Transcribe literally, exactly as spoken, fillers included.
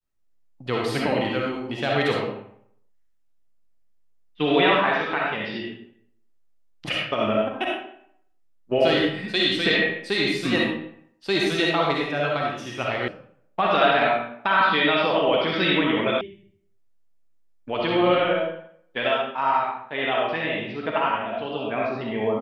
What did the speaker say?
有时候你的你现在会肿，主要还是看天气。真的，所我以所以所以所以时间嗯，所以时间到回现在的话，你其实还会或者来讲，大学那时候我就是因为有了，我就觉得啊，可以了，我现在已经是个大人了，做这种这样的事情没有问